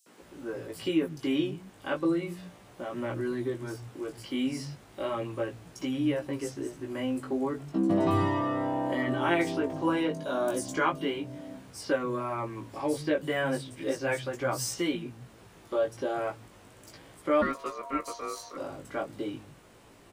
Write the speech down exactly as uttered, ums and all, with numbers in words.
the key of D, I believe. I'm not really good with, with keys, um, but D, I think, is, is the main chord. And I actually play it, uh, it's drop D, so um, a whole step down is, is actually drop C, but uh, for all intents and purposes, uh, drop D.